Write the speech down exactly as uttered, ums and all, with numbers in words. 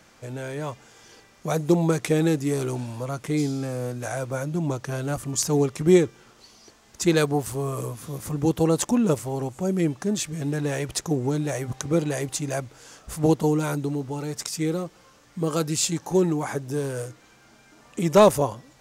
هنايا وعندهم مكانه ديالهم، راه كاين اللعابه عندهم مكانه في المستوى الكبير تيلعبوا في, في البطولات كلها في اوروبا. ما يمكنش بان لاعب تكون لاعب كبر لاعب تيلعب في بطوله عنده مباريات كثيره ما غاديش يكون واحد اضافه